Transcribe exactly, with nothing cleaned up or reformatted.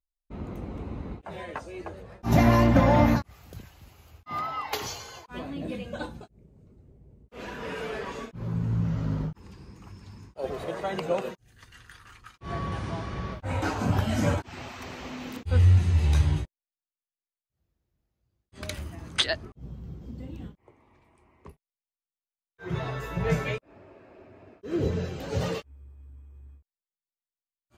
Finally getting up. Oh, we're trying to go. Jet.